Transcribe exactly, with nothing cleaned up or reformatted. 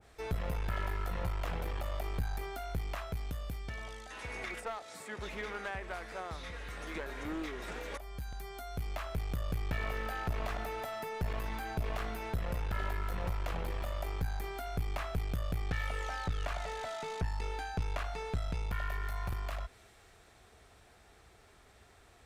What's up, superhuman mag dot com? You guys rule.